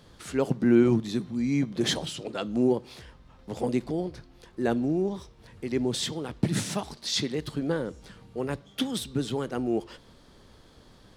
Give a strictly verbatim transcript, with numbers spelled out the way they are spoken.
Fleur Bleue, où on disait oui, des chansons d'amour. Vous vous rendez compte? L'amour est l'émotion la plus forte chez l'être humain. On a tous besoin d'amour.